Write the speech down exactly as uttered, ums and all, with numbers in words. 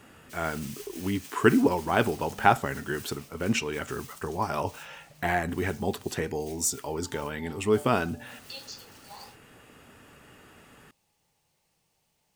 And we pretty well rivaled all the Pathfinder groups eventually after after a while. And we had multiple tables always going, and it was really fun.